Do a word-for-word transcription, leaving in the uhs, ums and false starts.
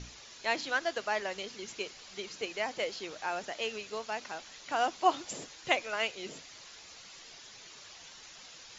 Yeah, she wanted to buy Laneige lipstick. Lipstick. Then after that, she, I was like, hey, we go buy Color, Colourpop's tagline is